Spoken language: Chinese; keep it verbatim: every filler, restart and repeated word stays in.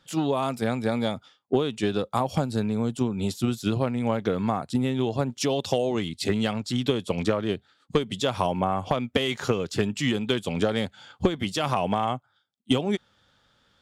柱啊怎样怎样怎样，我也觉得啊，换成林威助，你是不是只是换另外一个人骂？今天如果换 Joe Torre 前洋基队总教练会比较好吗？换 Baker 前巨人队总教练会比较好吗？永远